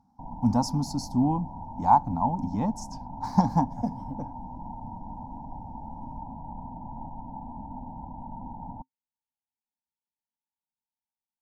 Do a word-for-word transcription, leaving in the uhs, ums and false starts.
Und das müsstest du, ja genau, jetzt